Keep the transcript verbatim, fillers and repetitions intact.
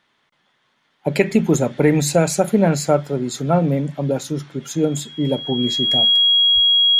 Aquest tipus de premsa s'ha finançat tradicionalment amb les subscripcions i la publicitat.